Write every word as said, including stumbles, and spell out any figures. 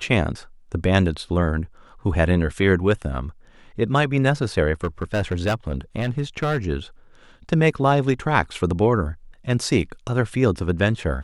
chance the bandits learned who had interfered with them, it might be necessary for Professor Zeppelin and his charges to make lively tracks for the border and seek other fields of adventure.